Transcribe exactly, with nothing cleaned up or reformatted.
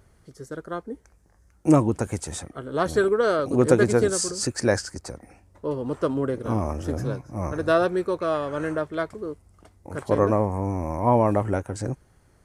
ఇచ్చేసారా క్రాప్ని? గుత్తకి ఇచ్చేసాను. Last year కూడా గుత్తకి ఇచ్చాను, సిక్స్ ల్యాక్స్కి ఇచ్చాను. ఓహో, మొత్తం మూడు ఎకరాలు సిక్స్ ల్యాక్స్ అంటే దాదాపు మీకు ఒక one and half lakh one and half lakh ఖర్చు.